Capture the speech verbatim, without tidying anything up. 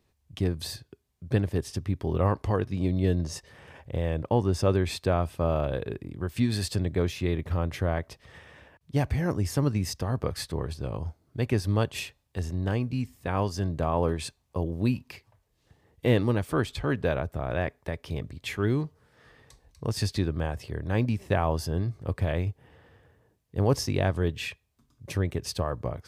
gives benefits to people that aren't part of the unions and all this other stuff, uh, refuses to negotiate a contract. Yeah, apparently some of these Starbucks stores, though, make as much as ninety thousand dollars a week. And when I first heard that, I thought, that that can't be true. Let's just do the math here. ninety thousand, okay. And what's the average drink at Starbucks?